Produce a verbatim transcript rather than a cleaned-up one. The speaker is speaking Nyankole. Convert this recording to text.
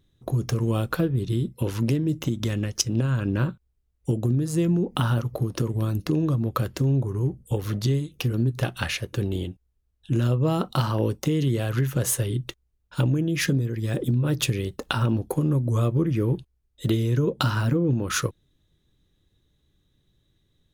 Oruguuto rwa kabiri ovuga emiti igana kinaana ogumizemu aha ruguuto rwa Ntunga mu Katunguru ovuge kilomita ashatu n'ina. Raba aha hoteri ya Riverside hamwe n'ishomero rya Immaculate aha mukono gwa buryo, reero ahari obumosho